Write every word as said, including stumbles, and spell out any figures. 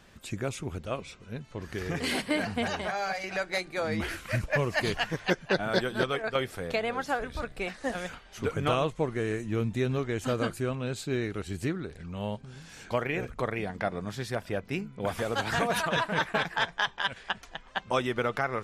Chicas, sujetaos, ¿eh? Porque... Ay, lo que hay que oír. Porque... Ah, yo yo doy, doy fe. Queremos saber por qué. A ver. Sujetaos no. Porque yo entiendo que esta atracción es eh, irresistible. No... Correr, eh. corrían, Carlos. No sé si hacia ti o hacia el otro lado. Oye, pero Carlos,